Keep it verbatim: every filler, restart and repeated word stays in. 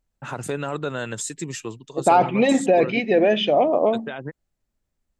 حرفيا النهارده انا نفسيتي مش مظبوطه خالص، اروح امارس اتعكننت الكوره دي. اكيد يا باشا، اه اه.